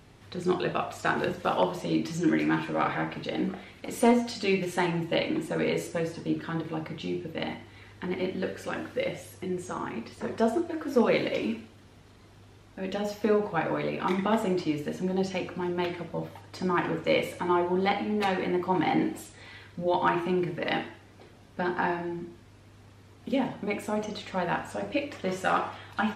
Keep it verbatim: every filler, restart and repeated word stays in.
does not live up to standards, but obviously it doesn't really matter about Hakujin. It says to do the same thing, so it is supposed to be kind of like a dupe of it, and it looks like this inside. So it doesn't look as oily, though it does feel quite oily. I'm buzzing to use this. I'm going to take my makeup off tonight with this, and I will let you know in the comments what I think of it. But um, yeah, I'm excited to try that. So I picked this up. I